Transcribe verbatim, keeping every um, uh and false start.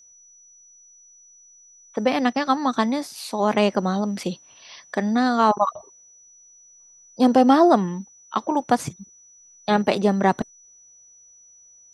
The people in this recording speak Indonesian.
Tapi enaknya kamu makannya sore ke malam sih. Karena kalau nyampe malam, aku lupa sih nyampe jam berapa.